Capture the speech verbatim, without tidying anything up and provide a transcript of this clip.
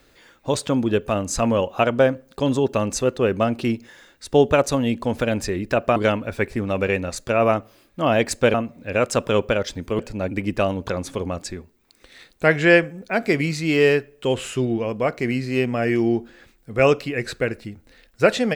Hosťom bude pán Samuel Arbe, konzultant Svetovej banky, spolupracovník konferencie í té á pé, program Efektívna verejná správa, no a expert, radca pre operačný projekt na digitálnu transformáciu. Takže aké vízie to sú, alebo aké vízie majú veľkí experti? Začneme